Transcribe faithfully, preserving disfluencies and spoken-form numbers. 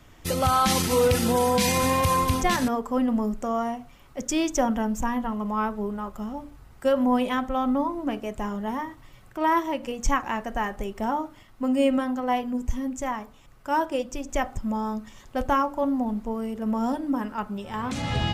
cha nó khôi nó mù tôi chỉ chọn làm sai rằng là mọi vụ nó có cứ môi áp lo nón về cái tàu ra lá hay cái chạc à cái tà tỷ có một người mang cái lại nút than chạy có cái chỉ chập mòn là tao con mồn bùi là mớn màn ọt nhỉ á